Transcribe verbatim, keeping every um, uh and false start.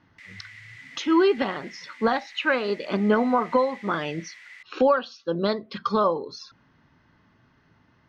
Two events, less trade and no more gold mines, forced the mint to close.